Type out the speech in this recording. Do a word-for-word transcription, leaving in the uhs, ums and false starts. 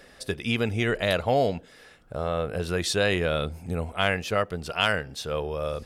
Even here at home, uh, as they say, uh, you know, iron sharpens iron. So uh,